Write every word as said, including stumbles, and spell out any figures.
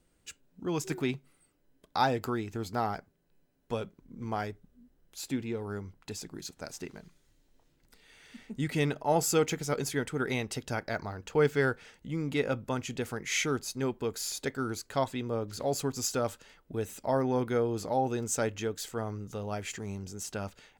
Realistically, I agree, there's not, but my studio room disagrees with that statement. You can also check us out Instagram, Twitter, and TikTok at Modern Toy Fair. You can get a bunch of different shirts, notebooks, stickers, coffee mugs, all sorts of stuff with our logos, all the inside jokes from the live streams and stuff